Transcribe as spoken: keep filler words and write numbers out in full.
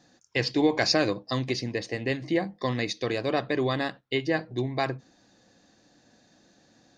Estuvo casado, aunque sin descendencia, con la historiadora peruana Ella Dunbar.